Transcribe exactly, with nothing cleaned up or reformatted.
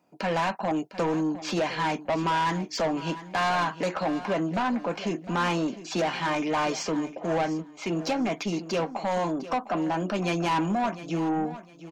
พละของตนเสียหายประมาณสองเฮกตาร์และของเพื่อนบ้านก็ถูกไหม้เสียหายหลายสมควรซึ่งเจ้าหน้าที่เกี่ยวข้องก็กำลังพยายามมอดอยู่